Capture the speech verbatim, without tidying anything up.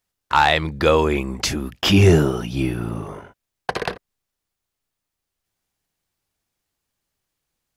I'm going to kill you.